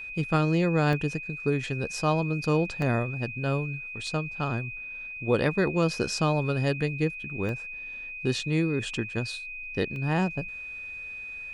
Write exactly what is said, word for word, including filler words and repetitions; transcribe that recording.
He finally arrived at the conclusion that Solomon's old harem had known for some time whatever it was that Solomon had been gifted with, this new rooster just didn't have it.